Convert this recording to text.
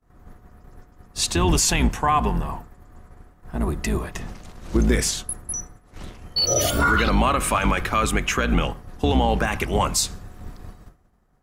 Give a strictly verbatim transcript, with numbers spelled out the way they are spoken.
Still the same problem, though. How do we do it? With this. We're gonna modify my cosmic treadmill. Pull them all back at once.